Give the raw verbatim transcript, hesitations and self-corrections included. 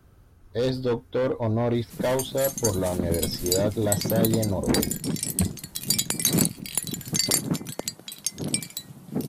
Es doctor honoris causa por la Universidad La Salle, Noruega.